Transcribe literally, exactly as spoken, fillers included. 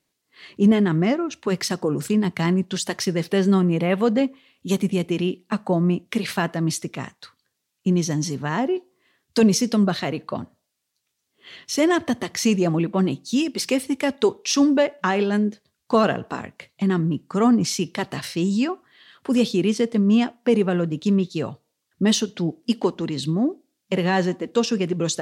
Είναι ένα μέρος που εξακολουθεί να κάνει τους ταξιδευτές να ονειρεύονται, γιατί διατηρεί ακόμη κρυφά τα μυστικά του. Είναι η Ζανζιβάρη, το νησί των μπαχαρικών. Σε ένα από τα ταξίδια μου λοιπόν εκεί επισκέφθηκα το Chumbe Island Coral Park, ένα μικρό νησί καταφύγιο που διαχειρίζεται μια περιβαλλοντική ΜΚΟ. Μέσω του οικοτουρισμού εργάζεται τόσο για την προστασία